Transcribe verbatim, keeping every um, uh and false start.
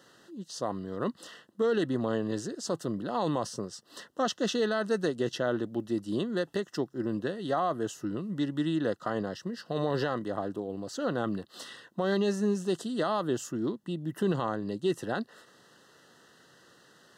Hiç sanmıyorum. Böyle bir mayonezi satın bile almazsınız. Başka şeylerde de geçerli bu dediğim ve pek çok üründe yağ ve suyun birbiriyle kaynaşmış homojen bir halde olması önemli. Mayonezinizdeki yağ ve suyu bir bütün haline getiren